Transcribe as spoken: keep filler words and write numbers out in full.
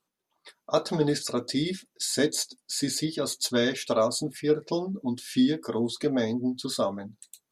Administrativ setzt sie sich aus zwei Straßenvierteln und vier Großgemeinden zusammen.